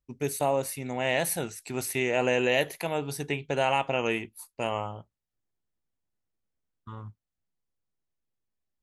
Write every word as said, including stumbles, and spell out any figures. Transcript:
o pessoal assim, não é essas que você, ela é elétrica, mas você tem que pedalar para ela ir para. Ah,